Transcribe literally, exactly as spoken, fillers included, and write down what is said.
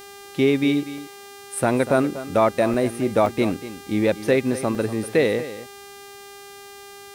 KV Sangathan dot NIC dot in ఈ వెబ్సైట్ని సందర్శిస్తే